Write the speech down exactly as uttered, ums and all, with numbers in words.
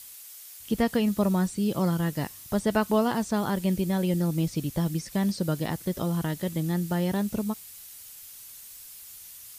Kita ke informasi olahraga. Pesepak bola asal Argentina Lionel Messi ditahbiskan sebagai atlet olahraga dengan bayaran per